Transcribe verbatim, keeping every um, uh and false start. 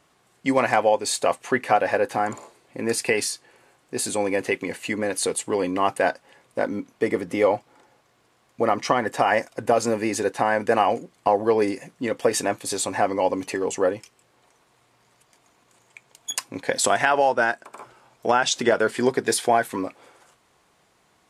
you want to have all this stuff pre-cut ahead of time. In this case, this is only going to take me a few minutes, so it's really not that, that big of a deal. When I'm trying to tie a dozen of these at a time, then I'll, I'll really you know, place an emphasis on having all the materials ready. Okay, so I have all that lashed together. If you look at this fly from the